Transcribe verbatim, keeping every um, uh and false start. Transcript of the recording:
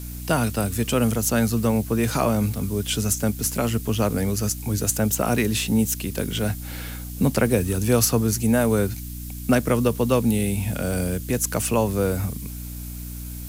Tak, tak. Wieczorem wracając do domu podjechałem. Tam były trzy zastępy straży pożarnej, mój, zas- mój zastępca Ariel Sinicki, także no tragedia. Dwie osoby zginęły. Najprawdopodobniej e, piec kaflowy,